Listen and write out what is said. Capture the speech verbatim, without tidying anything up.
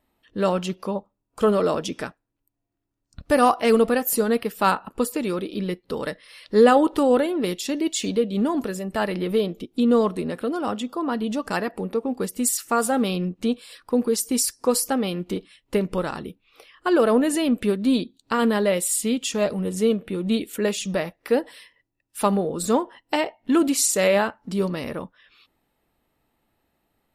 logico-cronologica. Però è un'operazione che fa a posteriori il lettore. L'autore invece decide di non presentare gli eventi in ordine cronologico, ma di giocare appunto con questi sfasamenti, con questi scostamenti temporali. Allora, un esempio di analessi, cioè un esempio di flashback famoso, è l'Odissea di Omero.